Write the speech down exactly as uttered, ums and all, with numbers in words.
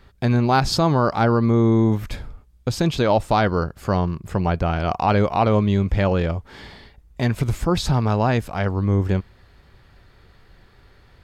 And then last summer, I removed essentially all fiber from, from my diet, auto, autoimmune paleo. And for the first time in my life, I removed